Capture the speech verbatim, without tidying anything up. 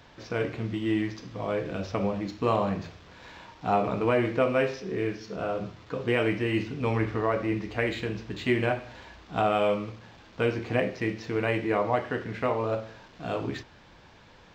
so it can be used by uh, someone who's blind. Um, and the way we've done this is um, got the L E Ds that normally provide the indication to the tuner. Um, those are connected to an A V R microcontroller, uh, which